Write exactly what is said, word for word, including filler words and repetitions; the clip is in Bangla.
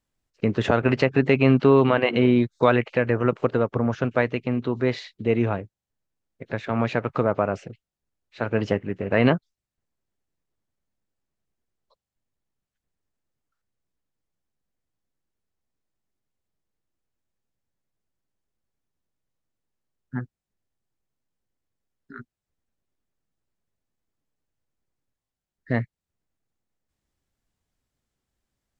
কিন্তু সরকারি চাকরিতে কিন্তু মানে এই কোয়ালিটিটা ডেভেলপ করতে বা প্রমোশন পাইতে কিন্তু বেশ দেরি হয়। একটা সময় সাপেক্ষ ব্যাপার আছে সরকারি চাকরিতে, তাই না? হুম, হুম, হ্যাঁ,